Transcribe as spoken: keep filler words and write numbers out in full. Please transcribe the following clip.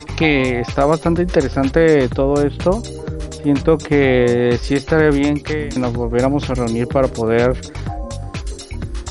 que está bastante interesante todo esto. Siento que sí estaría bien que nos volviéramos a reunir para poder